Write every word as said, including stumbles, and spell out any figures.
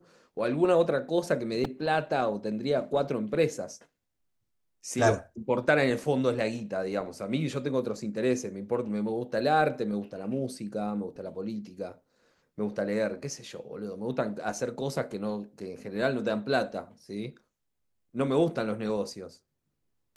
o alguna otra cosa que me dé plata, o tendría cuatro empresas. Si lo Claro. que importara en el fondo es la guita, digamos. A mí yo tengo otros intereses, me importa, me gusta el arte, me gusta la música, me gusta la política, me gusta leer, qué sé yo, boludo. Me gustan hacer cosas que no, que en general no te dan plata, ¿sí? No me gustan los negocios.